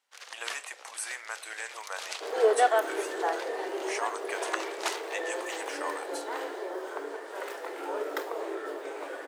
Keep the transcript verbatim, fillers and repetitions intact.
Il avait épousé Madeleine Omanet, deux filles, Charlotte Catherine et Gabrielle Charlotte.